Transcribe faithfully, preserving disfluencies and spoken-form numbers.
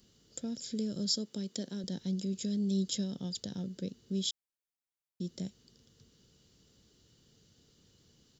Professor Liew also pointed out the unusual nature of the outbreak, which he detected.